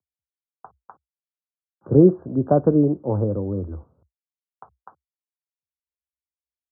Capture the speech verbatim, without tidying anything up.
Chris gi Catherine ohero welo